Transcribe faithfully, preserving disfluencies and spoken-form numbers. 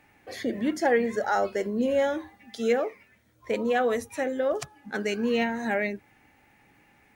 Tributaries are the Near Gil, the Near Westerlo, and the Near Harentz.